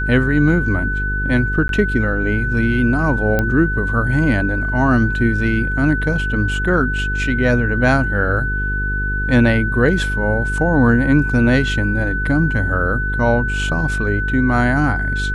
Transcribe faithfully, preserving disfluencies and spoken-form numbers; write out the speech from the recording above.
Every movement, and particularly the novel droop of her hand and arm to the unaccustomed skirts she gathered about her, in a graceful forward inclination that had come to her, called softly to my eyes.